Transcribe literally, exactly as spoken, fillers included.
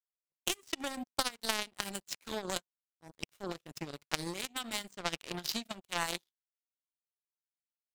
Instagram timeline aan het scrollen. Want ik volg natuurlijk alleen maar mensen waar ik energie van krijg.